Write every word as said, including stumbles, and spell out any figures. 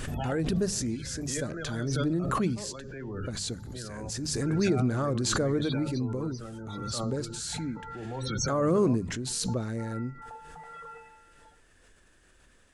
Our intimacy since that time has been increased by circumstances, and we have now discovered that we can both of us best suit our own interests by an